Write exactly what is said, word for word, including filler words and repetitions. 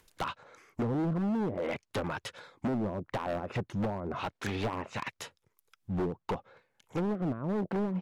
No ihan mielettömät. Mulla on tällaiset vanhat räsät. Vuokko. No nämä on kyllä